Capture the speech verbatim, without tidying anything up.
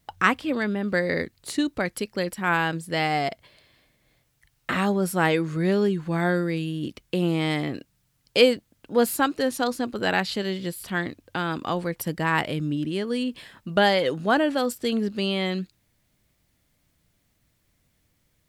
I can remember two particular times that I was like really worried, and it was something so simple that I should have just turned um, over to God immediately. But one of those things being